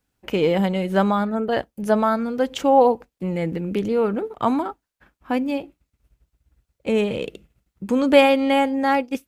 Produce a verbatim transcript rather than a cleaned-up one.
Ki hani zamanında zamanında çok dinledim biliyorum ama hani e, bunu beğenenler